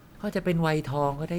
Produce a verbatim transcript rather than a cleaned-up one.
เขาจะเป็นวัยทองก็ได้